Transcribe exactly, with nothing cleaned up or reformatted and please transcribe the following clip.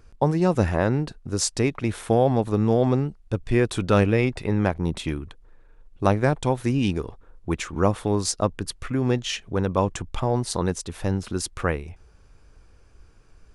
On the other hand, the stately form of the Norman appeared to dilate in magnitude, like that of the eagle, which ruffles up its plumage when about to pounce on its defenseless prey.